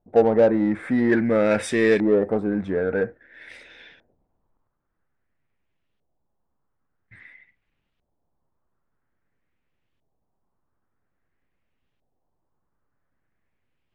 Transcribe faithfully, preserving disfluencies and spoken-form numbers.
un po' magari film, serie, cose del genere.